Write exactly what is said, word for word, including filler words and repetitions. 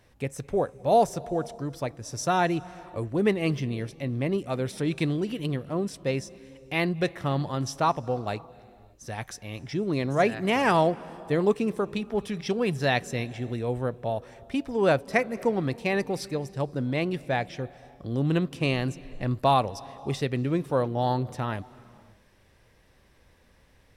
Get support. Ball supports groups like the Society of Women Engineers and many others so you can lead in your own space and become unstoppable like Zach's Aunt Julie. And right exactly. now, they're looking for people to join Zach's Aunt Julie over at Ball. People who have technical and mechanical skills to help them manufacture aluminum cans and bottles, which they've been doing for a long time.